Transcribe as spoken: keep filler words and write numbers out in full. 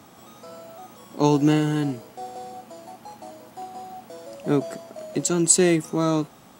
Old man. Okay, it's unsafe. Well,